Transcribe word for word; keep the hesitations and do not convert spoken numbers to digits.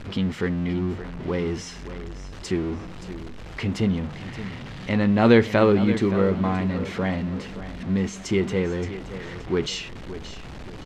looking for new ways to continue. And another fellow YouTuber of mine and friend, Miss Tia Taylor, which